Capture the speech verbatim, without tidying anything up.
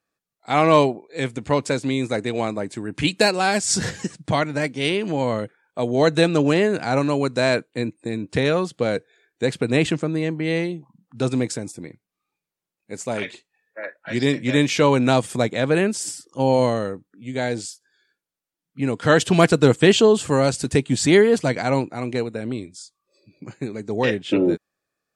I don't know if the protest means like they want like to repeat that last part of that game or award them the win. I don't know what that in, entails, but the explanation from the N B A doesn't make sense to me. It's like I, I, you didn't you that. didn't show enough like evidence, or you guys, you know, curse too much at the officials for us to take you serious. Like I don't I don't get what that means. Like the wordage of it.